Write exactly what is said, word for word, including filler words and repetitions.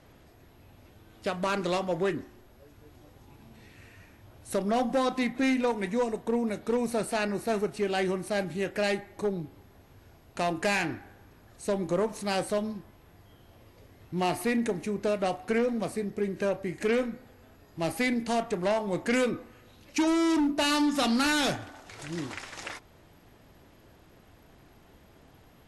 จับบ้านตลอดมาวิ่งสมน้องปอตีปีโลกในยั่วลูกครูในครูศาสนาอุตสาหวิทยาลัยฮอนซานเพียไกลคุมกองการสมกรุบสนาสมมาซินคอมพิวเตอร์ดอกเครื่องมาซินปรินเตอร์ปีเครื่องมาซินทอดจำลองหัวเครื่องจูนตามสำนัก